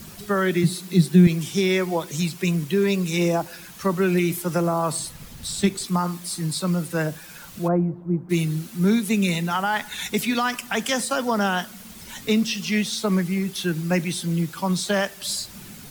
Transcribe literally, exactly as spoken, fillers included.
Spirit is, is doing here, what he's been doing here probably for the last six months in some of the ways we've been moving in. And I, if you like, I guess I want to introduce some of you to maybe some new concepts